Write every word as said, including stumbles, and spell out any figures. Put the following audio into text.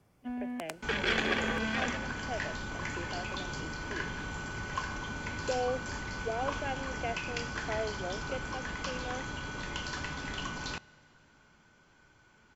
percent in two thousand seven and two thousand eighteen. So while driving a gasoline car won't get much cleaner,